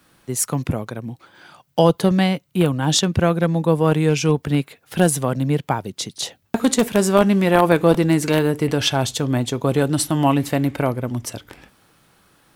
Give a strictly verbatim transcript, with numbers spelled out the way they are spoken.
radijskom programu. O tome je u našem programu govorio župnik Fra Zvonimir Pavičić. Kako će, Fra Zvonimire, ove godine izgledati došašće u Međugorju, odnosno molitveni program u crkvi?